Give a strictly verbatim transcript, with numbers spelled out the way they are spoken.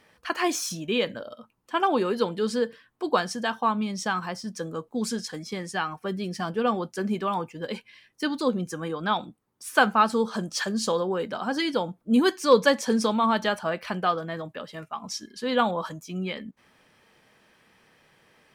它太洗练了，它让我有一种就是不管是在画面上还是整个故事呈现上分镜上，就让我整体都让我觉得诶这部作品怎么有那种散发出很成熟的味道，它是一种你会只有在成熟漫画家才会看到的那种表现方式，所以让我很惊艳。